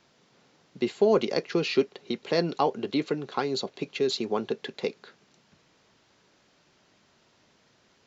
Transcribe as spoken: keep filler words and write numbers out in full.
before the actual shoot he planned out the different kinds of pictures he wanted to take